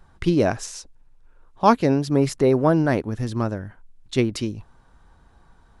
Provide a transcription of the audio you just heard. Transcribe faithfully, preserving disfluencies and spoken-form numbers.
P S. Hawkins may stay one night with his mother. J T